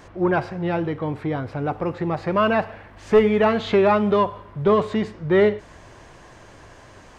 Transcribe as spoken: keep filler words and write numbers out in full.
una señal de confianza. En las próximas semanas seguirán llegando dosis de